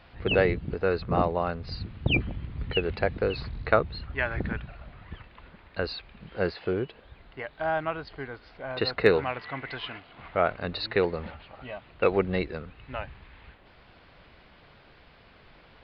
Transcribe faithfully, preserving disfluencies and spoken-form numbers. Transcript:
Would they, with those male lions, could attack those cubs? Yeah, they could. As as food? Yeah, uh, not as food, as uh, just kill. Not as competition. Right, and just kill them. Yeah. But wouldn't eat them. No.